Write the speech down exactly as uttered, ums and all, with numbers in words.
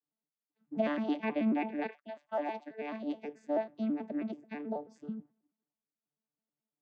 They attended Radcliffe College where he excelled in mathematics and boxing.